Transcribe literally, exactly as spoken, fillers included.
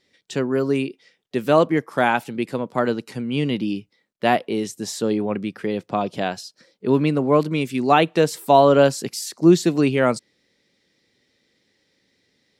to really develop your craft and become a part of the community that is the So You Want to Be Creative podcast. It would mean the world to me if you liked us, followed us exclusively here on